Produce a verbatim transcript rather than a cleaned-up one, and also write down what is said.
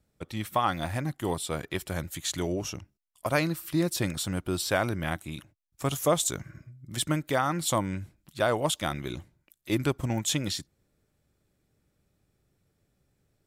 og de erfaringer, han har gjort sig, efter han fik sklerose. Og der er egentlig flere ting, som jeg blev særligt mærke i. For det første, hvis man gerne, som jeg jo også gerne vil, ændre på nogle ting i sit